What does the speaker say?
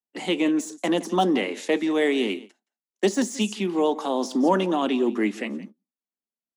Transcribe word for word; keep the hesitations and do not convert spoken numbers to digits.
Higgins, and it's Monday, February eighth. This is C Q Roll Call's morning audio briefing.